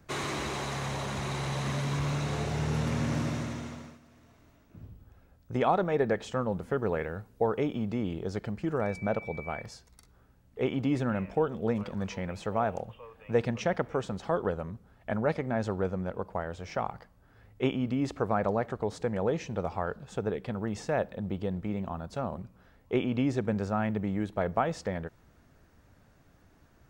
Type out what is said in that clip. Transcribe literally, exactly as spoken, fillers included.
The Automated External Defibrillator, or A E D, is a computerized medical device. A E Ds are an important link in the chain of survival. They can check a person's heart rhythm and recognize a rhythm that requires a shock. A E Ds provide electrical stimulation to the heart so that it can reset and begin beating on its own. A E Ds have been designed to be used by bystanders